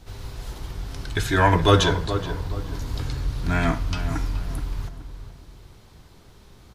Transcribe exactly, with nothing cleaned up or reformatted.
if you're on a budget. Now,